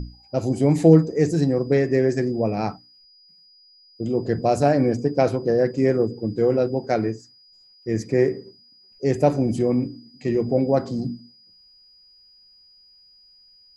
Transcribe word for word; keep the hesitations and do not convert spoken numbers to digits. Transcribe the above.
la función fold, este señor B debe ser igual a A. Pues lo que pasa en este caso que hay aquí de los conteos de las vocales es que esta función que yo pongo aquí